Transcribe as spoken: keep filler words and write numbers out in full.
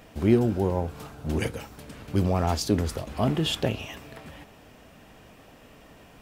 Real world rigor. We want our students to understand